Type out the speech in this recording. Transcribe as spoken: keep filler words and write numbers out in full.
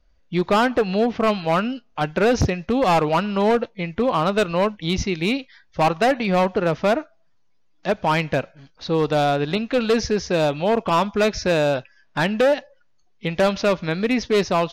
You can't move from one address into or one node into another node easily. For that you have to refer a pointer. So the, the linked list is uh, more complex uh, and uh, in terms of memory space also